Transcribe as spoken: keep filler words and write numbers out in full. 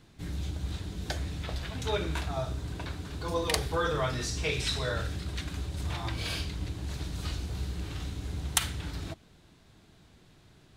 Let me go ahead and uh, go a little further on this case where um,